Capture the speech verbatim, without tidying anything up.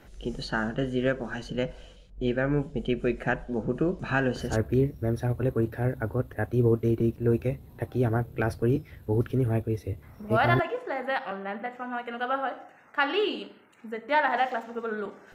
কিন্তু ছাৰহঁতে যিদৰে পঢ়াইছিলে এইবাৰ মোৰ মেট্ৰিক পৰীক্ষাত বহুতো ভাল হৈছে। আৰ পিৰ মেম ছাৰসকলে পৰীক্ষাৰ আগত ৰাতি বহুত দেৰি দেৰিলৈকে থাকি আমাক ক্লাছ কৰি বহুতখিনি সহায় কৰিছে। ভয় এটা লাগিছিলে যে অনলাইন প্লেটফৰ্ম হয় কেনেকুৱা বা হয়, খালি যেতিয়া লাহে লাহে ক্লাছ কৰিব ল'লোঁ